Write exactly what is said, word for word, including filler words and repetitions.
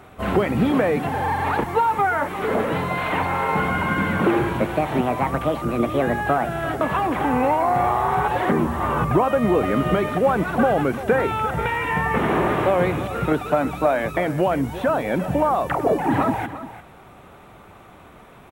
when he makes... Blubber! This definitely has applications in the field of sports. Robin Williams makes one small mistake. Sorry, first time flyer. And one giant flub.